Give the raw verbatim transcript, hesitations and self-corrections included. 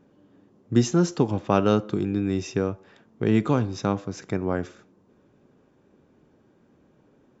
business took her father to Indonesia where he got himself a second wife